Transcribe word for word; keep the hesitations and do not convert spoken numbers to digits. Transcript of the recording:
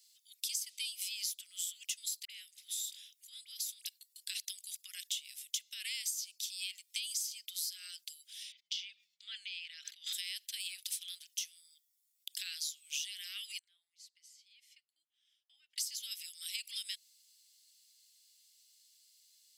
O que se tem visto nos últimos tempos, quando o assunto é cartão corporativo, te parece que ele tem sido usado de maneira correta, e eu estou falando de um caso geral e não específico, ou é preciso haver uma regulamentação?